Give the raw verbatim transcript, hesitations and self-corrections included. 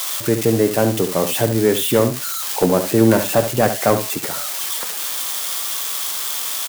pretende tanto causar diversión como hacer una sátira cáustica.